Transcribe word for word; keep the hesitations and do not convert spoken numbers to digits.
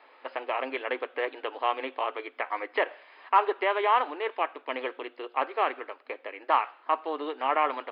சங்க அரங்கில் நடைபெற்ற இந்த முகாமினை பார்வையிட்ட அமைச்சர் அங்கு தேவையான முன்னேற்பாட்டு பணிகள் குறித்து அதிகாரிகளிடம் கேட்டறிந்தார். அப்போது நாடாளுமன்ற